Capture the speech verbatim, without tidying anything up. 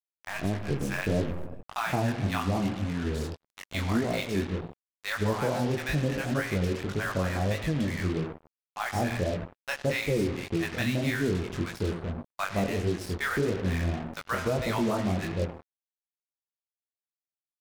Answer says, I have young in years, and you are aged. Therefore I was timid and afraid to declare my opinion to you. I said, let days be and many years be twisted, but it is the spirit of man, the breath of the Almighty, that